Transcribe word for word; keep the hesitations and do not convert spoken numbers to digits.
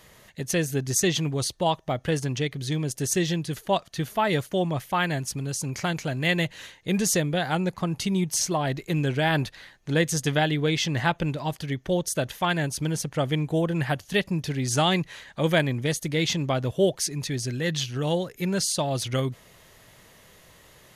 It says the decision was sparked by President Jacob Zuma's decision to fi- to fire former Finance Minister Nhlanhla Nene in December and the continued slide in the rand. The latest evaluation happened after reports that Finance Minister Pravin Gordhan had threatened to resign over an investigation by the Hawks into his alleged role in the SARS rogue.